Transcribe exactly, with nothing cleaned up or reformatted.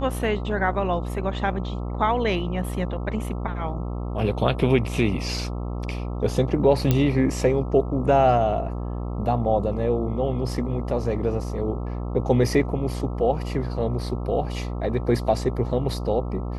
você jogava LoL, você gostava de qual lane, assim, a tua principal? Olha, como é que eu vou dizer isso? Eu sempre gosto de sair um pouco da, da moda, né? Eu não, não sigo muitas regras assim. Eu, eu comecei como suporte, ramo suporte, aí depois passei pro ramo top.